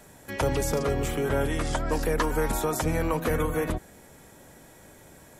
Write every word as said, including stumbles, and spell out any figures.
Também sabemos esperar isto. Não quero ver-te sozinha, não quero ver.